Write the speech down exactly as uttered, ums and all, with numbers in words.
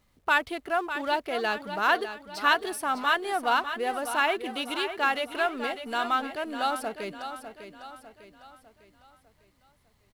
पाठ्यक्रम पूरा कयलाक बाद छात्र सामान्य वा व्यावसायिक डिग्री कार्यक्रममे नामाङ्कन लऽ सकैत।